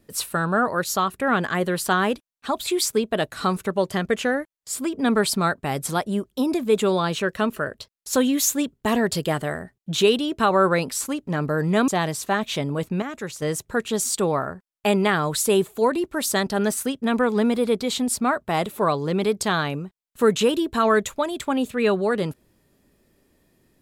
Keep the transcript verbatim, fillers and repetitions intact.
It's firmer or softer on either side, helps you sleep at a comfortable temperature. Sleep Number smart beds let you individualize your comfort, so you sleep better together. J D Power ranks Sleep Number number satisfaction with mattresses purchased store. And now save forty percent on the Sleep Number limited edition smart bed for a limited time. For J D Power twenty twenty-three award and